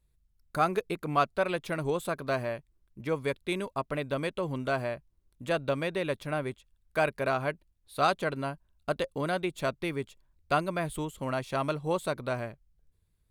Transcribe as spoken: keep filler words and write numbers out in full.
ਖੰਘ ਇੱਕ ਮਾਤਰ ਲੱਛਣ ਹੋ ਸਕਦਾ ਹੈ ਜੋ ਵਿਅਕਤੀ ਨੂੰ ਆਪਣੇ ਦਮੇ ਤੋਂ ਹੁੰਦਾ ਹੈ ਜਾਂ ਦਮੇ ਦੇ ਲੱਛਣਾਂ ਵਿੱਚ ਘਰਘਰਾਹਟ, ਸਾਹ ਚੜ੍ਹਨਾ ਅਤੇ ਉਹਨਾਂ ਦੀ ਛਾਤੀ ਵਿੱਚ ਤੰਗ ਮਹਿਸੂਸ ਹੋਣਾ ਸ਼ਾਮਲ ਹੋ ਸਕਦਾ ਹੈ।